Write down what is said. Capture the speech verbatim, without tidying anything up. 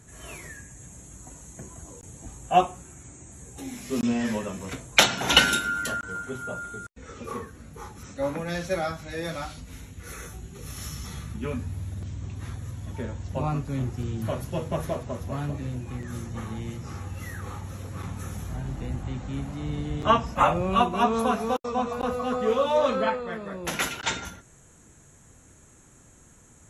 Up. Good man, well done, bro. Good stuff, good stuff. Ikaw muna yun, sir, ha? Sa'yo yan, ha? Yun. Okay, spot. one twenty. Spot, spot, spot, spot, spot. one twenty kgs. one twenty kgs. Up, up, up, up, spot, spot, spot, spot, spot. Yun! Rack, rack, rack.